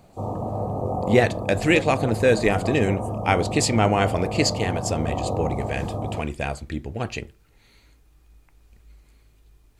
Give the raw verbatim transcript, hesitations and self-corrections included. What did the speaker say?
Yet, at three o'clock on a Thursday afternoon, I was kissing my wife on the kiss cam at some major sporting event with twenty thousand people watching.